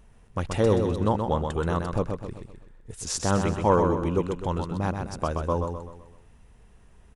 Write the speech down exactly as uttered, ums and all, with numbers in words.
My tale was not one to announce publicly. Its astounding horror would be looked upon as madness by the vulgar.